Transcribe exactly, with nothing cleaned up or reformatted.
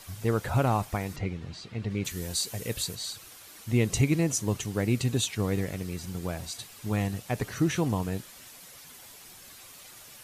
They were cut off by Antigonus and Demetrius at Ipsus. The Antigonids looked ready to destroy their enemies in the west, when, at the crucial moment,